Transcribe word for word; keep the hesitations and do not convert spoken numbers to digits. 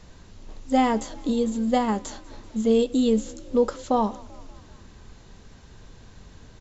That is that. There is. Look for.